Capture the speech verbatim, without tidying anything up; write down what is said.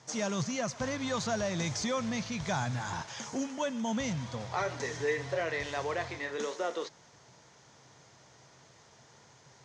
Hacia los días previos a la elección mexicana. Un buen momento. Antes de entrar en la vorágine de los datos